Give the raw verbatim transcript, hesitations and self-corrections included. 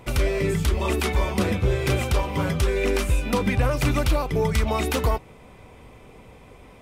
You must to come my place, come my place. No be dance we go chop, oh, you must to come.